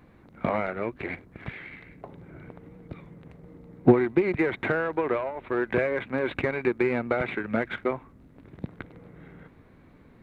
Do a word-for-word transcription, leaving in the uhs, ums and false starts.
All right, okay. Would it be just terrible to offer to ask Miz Kennedy to be ambassador to Mexico?